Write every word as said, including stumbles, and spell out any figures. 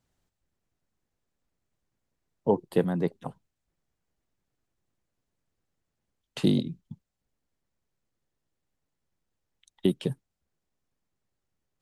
Okay, मैं देखता हूँ। ठीक। ठीक है।